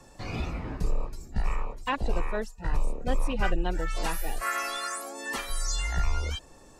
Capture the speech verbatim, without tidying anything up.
After the first pass, let's see how the numbers stack up.